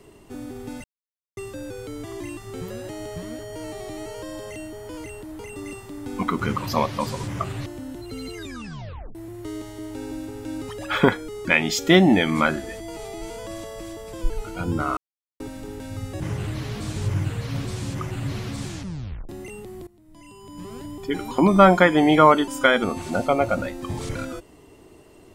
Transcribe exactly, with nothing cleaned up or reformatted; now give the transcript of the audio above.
オッケーオッケー、収まった収まった。何してんねん、マジで。あかんな。ていうか、この段階で身代わり使えるのってなかなかないと思うからな。